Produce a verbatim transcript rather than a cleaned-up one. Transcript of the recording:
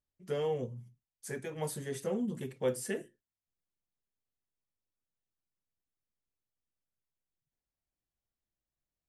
Então, você tem alguma sugestão do que que pode ser?